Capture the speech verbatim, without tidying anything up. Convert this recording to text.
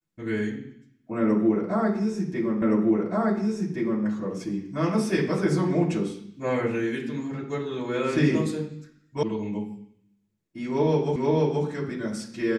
Ok. Una locura. Ah, quizás esté con una locura. Ah, quizás esté con mejor, sí. No, no sé, pasa que son muchos. A ver, revivir tu mejor recuerdo, le voy a dar Sí. entonces. Vos, con vos. ¿Y vos, vos, vos, vos qué opinás? ¿Que